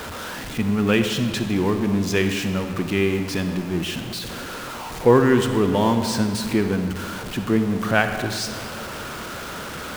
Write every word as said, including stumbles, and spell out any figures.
in relation to the organization of brigades and divisions. Orders were long since given to bring the practice